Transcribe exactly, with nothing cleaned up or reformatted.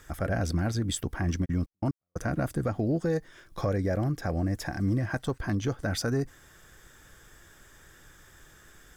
نفره از مرز بیست و پنج میلیون تومان بالاتر رفته و حقوق کارگران توان تأمین حتی پنجاه درصد